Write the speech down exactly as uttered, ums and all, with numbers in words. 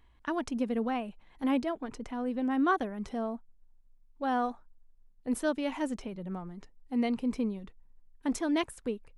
I want to give it away, and I don't want to tell even my mother until... Well... And Sylvia hesitated a moment, and then continued. Until next week,